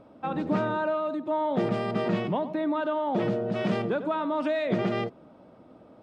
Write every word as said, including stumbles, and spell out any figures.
Du coin à l'eau du pont, montez-moi donc de quoi manger.